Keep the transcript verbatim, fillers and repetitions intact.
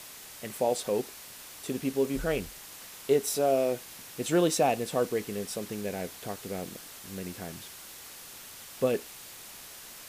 and false hope to the people of Ukraine. It's uh, it's really sad and it's heartbreaking, and it's something that I've talked about many times. But